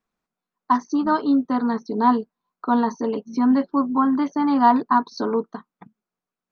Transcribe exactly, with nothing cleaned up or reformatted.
Ha sido internacional con la selección de fútbol de Senegal absoluta.